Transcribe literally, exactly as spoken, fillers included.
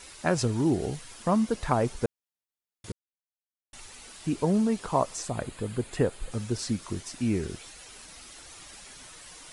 as a rule, from the type that he only caught sight of the tip of the secret's ears.